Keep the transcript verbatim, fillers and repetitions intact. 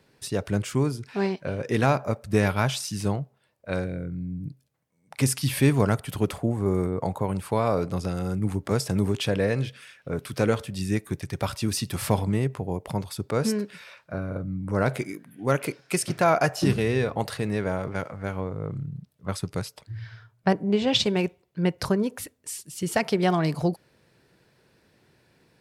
Il y a plein de choses. Ouais. Euh, et là, hop, D R H, six ans. Euh, qu'est-ce qui fait, voilà, que tu te retrouves euh, encore une fois dans un nouveau poste, un nouveau challenge. Euh, tout à l'heure, tu disais que tu étais parti aussi te former pour euh, prendre ce poste. Mm. Euh, voilà, que, voilà, qu'est-ce qui t'a attiré, entraîné vers vers vers, euh, vers ce poste? Bah, déjà chez Medtronic, c'est ça qui est bien dans les gros.